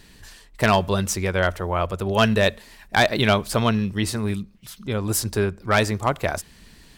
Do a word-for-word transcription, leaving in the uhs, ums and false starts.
kind of all blends together after a while. But the one that I, you know, someone recently, you know, listened to Rising podcast.